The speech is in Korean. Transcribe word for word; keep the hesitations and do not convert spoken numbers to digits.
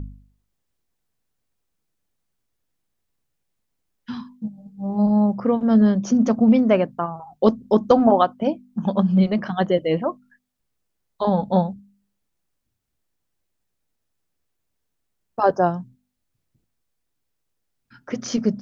어, 그러면은 진짜 고민되겠다. 어, 어떤 거 같아? 언니는 강아지에 대해서? 어, 어, 맞아. 그치, 그치.